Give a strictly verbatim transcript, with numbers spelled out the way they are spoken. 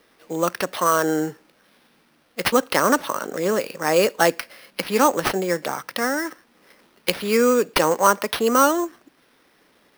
looked upon, it's looked down upon, really, right? Like, if you don't listen to your doctor, if you don't want the chemo,